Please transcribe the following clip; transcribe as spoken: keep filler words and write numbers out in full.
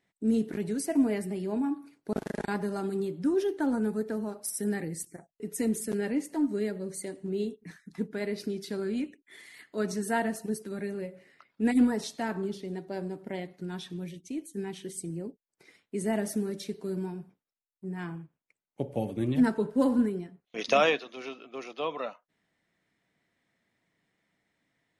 Мій продюсер, моя знайома, порадила мені дуже талановитого сценариста. І цим сценаристом виявився мій теперішній чоловік. Отже, зараз ми створили наймасштабніший, напевно, проєкт у нашому житті – це нашу сім'ю. І зараз ми очікуємо на поповнення. На поповнення. Вітаю, це дуже, дуже добре.